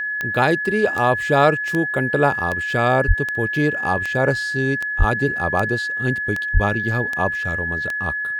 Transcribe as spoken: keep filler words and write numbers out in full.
گایتری آبشار چھُ کنٹلا آبشار تہٕ پوچیرا آبشارَس سۭتۍ عادل آبادَس أنٛدۍ پٔکھۍ واریٛاہَو آبشارو منٛز اکھ۔